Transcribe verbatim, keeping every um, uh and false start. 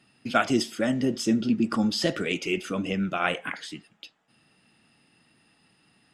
that his friend had simply become separated from him by accident.